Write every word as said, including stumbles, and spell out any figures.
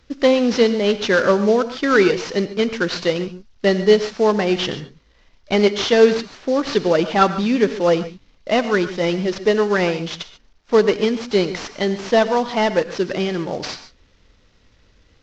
things in nature are more curious and interesting than this formation, and it shows forcibly how beautifully everything has been arranged for the instincts and several habits of animals.